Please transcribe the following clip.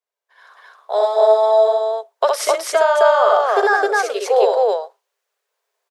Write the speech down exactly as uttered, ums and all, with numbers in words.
어, 어 진짜 흔한 음식이고